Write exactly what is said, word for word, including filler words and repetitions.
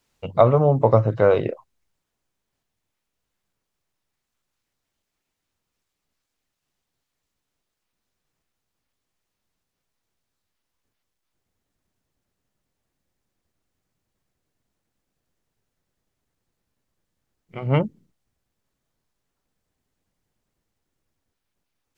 Háblame un poco acerca de ello. Ujú.